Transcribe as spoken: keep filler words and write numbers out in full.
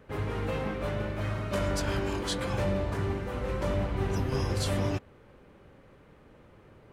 the time I was gone, the world's fallen.